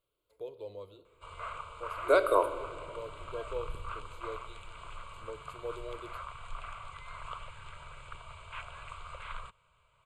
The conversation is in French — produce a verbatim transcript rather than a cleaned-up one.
je pense, dans ma vie. Parce que, D'accord. bah, tout d'abord, comme tu as dit, tu m'as tu m'as demandé